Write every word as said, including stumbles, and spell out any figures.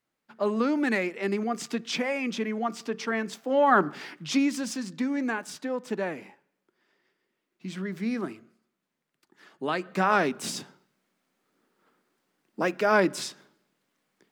illuminate, and he wants to change, and he wants to transform. Jesus is doing that still today. He's revealing. Light guides. Light guides.